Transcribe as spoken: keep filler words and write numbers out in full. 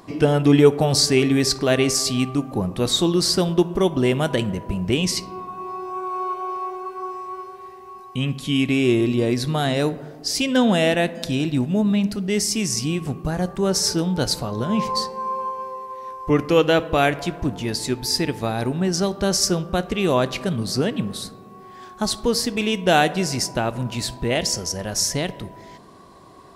dando-lhe o conselho esclarecido quanto à solução do problema da independência. Inquire ele a Ismael se não era aquele o momento decisivo para a atuação das falanges. Por toda a parte podia-se observar uma exaltação patriótica nos ânimos. As possibilidades estavam dispersas, era certo,